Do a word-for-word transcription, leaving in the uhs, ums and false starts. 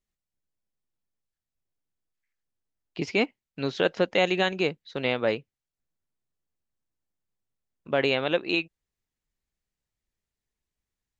किसके? नुसरत फतेह अली खान के सुने हैं भाई। बढ़िया, मतलब एक।